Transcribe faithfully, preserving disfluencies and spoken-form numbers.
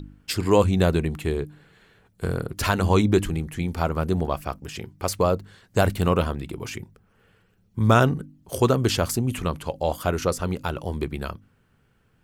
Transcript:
چه راهی نداریم که تنهایی بتونیم تو این پرونده موفق بشیم. پس باید در کنار هم دیگه باشیم. من خودم به شخصی میتونم تا آخرش از همین الان ببینم